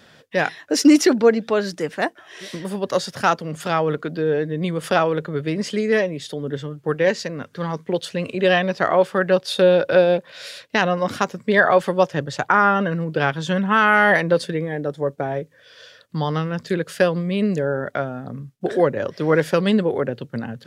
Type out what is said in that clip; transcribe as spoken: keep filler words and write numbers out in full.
Ja. Dat is niet zo body positive, hè? Bijvoorbeeld als het gaat om vrouwelijke, de, de nieuwe vrouwelijke bewindslieden. En die stonden dus op het bordes. En toen had plotseling iedereen het erover dat ze... Uh, ja, dan, dan gaat het meer over wat hebben ze aan en hoe dragen ze hun haar en dat soort dingen. En dat wordt bij mannen natuurlijk veel minder uh, beoordeeld. Er worden veel minder beoordeeld op hun uiterlijk.